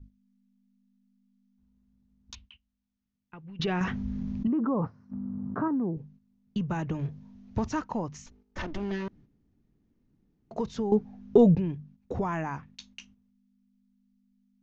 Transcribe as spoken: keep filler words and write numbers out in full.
Abuja, Lagos, Kano, Ibadan, Port Harcourt, Kaduna, Sokoto, Ogun, Kwara.